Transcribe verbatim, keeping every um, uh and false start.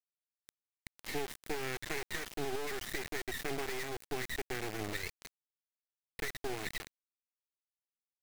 Just uh, kind of testing the water, see if maybe somebody else likes it better than me. Thanks for watching.